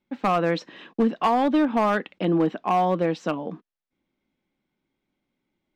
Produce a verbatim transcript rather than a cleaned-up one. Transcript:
their fathers with all their heart and with all their soul.